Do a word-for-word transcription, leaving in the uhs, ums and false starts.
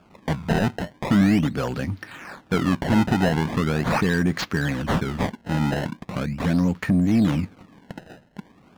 a bulk community building, that we come together for those shared experiences and that uh, general convening